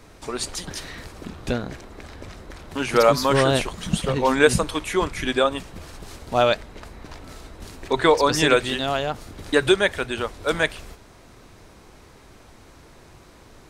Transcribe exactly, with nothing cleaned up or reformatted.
Sur le stick. Putain. Moi je vais à la moche sur tous là. On les laisse s'entretuer, on tue les derniers. Ouais ouais. Ok, on y est là. Il y a deux mecs là déjà. Un mec.